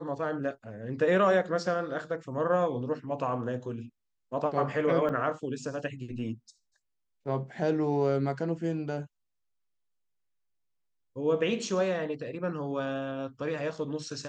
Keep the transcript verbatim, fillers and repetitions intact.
المطاعم لا. انت ايه رأيك مثلا اخدك في مرة ونروح مطعم ناكل؟ مطعم طب حلو قوي حلو. انا عارفه لسه فاتح جديد. طب حلو، مكانه فين ده؟ هو بعيد شوية يعني، تقريبا هو الطريق هياخد نص